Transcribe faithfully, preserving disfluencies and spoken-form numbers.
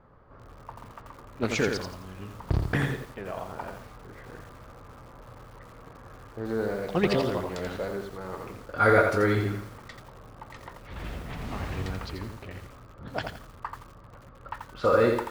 I'm, I'm sure, sure it's unlimited. It all has, for sure. There's a How many kills are on the other side of this mountain? I got three. Oh, you got two? Okay. So eight.